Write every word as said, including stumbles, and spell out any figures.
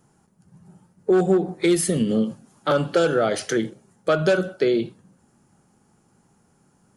ਉਹ ਇਸ ਨੂੰ ਅੰਤਰਰਾਸ਼ਟਰੀ ਪੱਧਰ ਤੇ